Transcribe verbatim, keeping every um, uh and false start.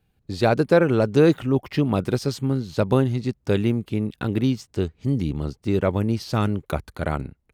زِیٛادٕ تر لدٲخۍ لوٗکھ چھِ مدرسَس منٛز زبٲنۍ ہٕنٛزِ تٔعلیٖم کِنۍ انگریزی تہٕ ہِندی منٛز تہِ روٲنی سان کتھ کران۔